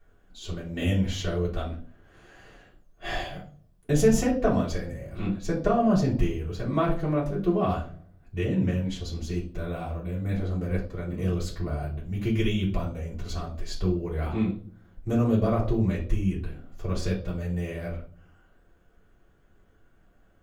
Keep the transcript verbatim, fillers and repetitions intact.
som en människa, utan sen sätter man sig ner. Mm. Sen tar man sin tid och sen märker man att vet du vad? Det är en människa som sitter där och det är en människa som berättar en älskvärd, mycket gripande, intressant historia. Mm. Men om jag bara tog mig tid för att sätta mig ner